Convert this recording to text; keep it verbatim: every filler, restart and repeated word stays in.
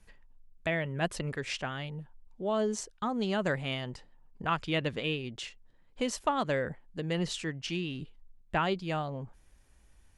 Baron Metzengerstein was, on the other hand, not yet of age. His father, the Minister G, died young.